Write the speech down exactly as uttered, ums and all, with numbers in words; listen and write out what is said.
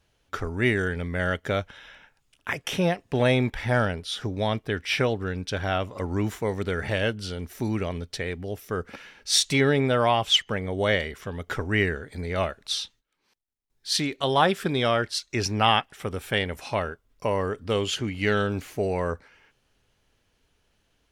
career in America, I can't blame parents who want their children to have a roof over their heads and food on the table for steering their offspring away from a career in the arts. See, a life in the arts is not for the faint of heart or those who yearn for